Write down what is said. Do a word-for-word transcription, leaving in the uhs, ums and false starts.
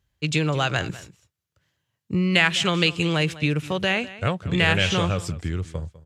June eleventh. National Making Life Beautiful Day. Okay. National, National House of Beautiful.